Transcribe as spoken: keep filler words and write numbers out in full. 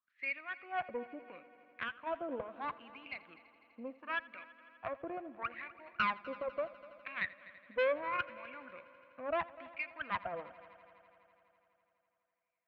ᱥᱮᱨᱣᱟ ᱨᱤᱛᱤᱛᱮ ᱟᱠᱷᱲᱟ ᱫᱚ ᱞᱟᱦᱟ ᱤᱫᱤ ᱞᱟᱹᱜᱤᱫ ᱢᱤᱥᱨᱟᱛ ᱫᱚ ᱟᱠᱚᱨᱮᱱ ᱵᱚᱭᱦᱟ ᱠᱚ ᱟᱨᱛᱤ ᱠᱟᱛᱮ ᱟᱨ ᱵᱚᱭᱦᱟᱣᱟᱜ ᱢᱚᱞᱚᱝ ᱨᱮ ᱟᱨᱟᱜ ᱴᱤᱠᱟᱹ ᱠᱚ ᱞᱟᱜᱟᱣᱟ।